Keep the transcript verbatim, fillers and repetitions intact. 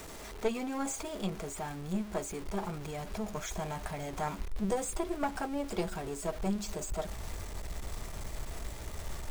د یونیورسيټي انتظامیې په ضد د عملیاتو غوښتنه کړې ده. د سترې محکمې درې غړیزه بنچ د ستر